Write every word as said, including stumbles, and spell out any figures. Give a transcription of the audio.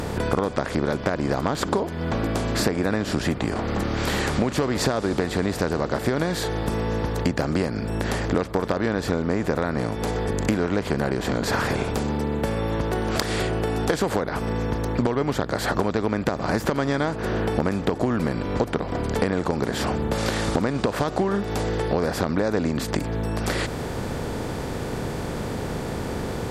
Rota, Gibraltar y Damasco seguirán en su sitio. Mucho visado y pensionistas de vacaciones, y también los portaaviones en el Mediterráneo y los legionarios en el Sahel. Eso fuera. Volvemos a casa, como te comentaba. Esta mañana, momento culmen, otro, en el Congreso. Momento facul o de asamblea del I N S T I.